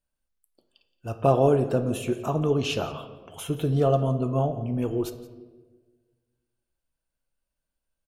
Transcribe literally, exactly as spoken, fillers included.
La parole est à Monsieur Arnaud Richard, pour soutenir l'amendement numéro